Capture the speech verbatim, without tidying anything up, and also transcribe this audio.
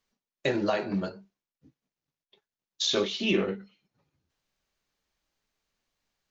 enlightenment. So here,